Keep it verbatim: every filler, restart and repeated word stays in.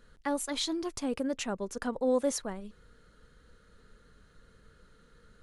else I shouldn't have taken the trouble to come all this way.